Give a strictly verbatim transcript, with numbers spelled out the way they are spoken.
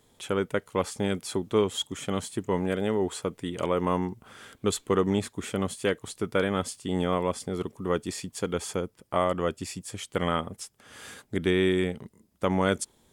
Čili tak vlastně jsou to zkušenosti poměrně vousatý, ale mám dost podobné zkušenosti, jako jste tady nastínila vlastně z roku dva tisíce deset a dva tisíce čtrnáct, kdy ta moje